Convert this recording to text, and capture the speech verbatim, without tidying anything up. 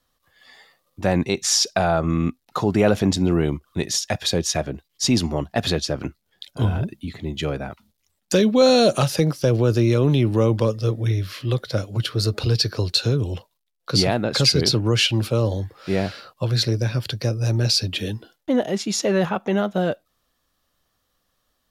then it's um, called The Elephant in the Room, and it's episode seven, season one, episode seven. Oh. Uh, you can enjoy that. They were, I think they were the only robot that we've looked at which was a political tool. Yeah, that's true. Because it's a Russian film. Yeah. Obviously, they have to get their message in. I mean, as you say, there have been other